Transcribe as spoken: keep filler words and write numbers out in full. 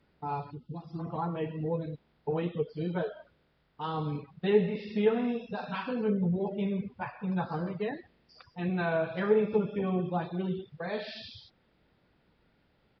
uh, for quite some time, maybe more than a week or two, but um, there's this feeling that happens when you walk in back in the home again, and uh, everything sort of feels like really fresh.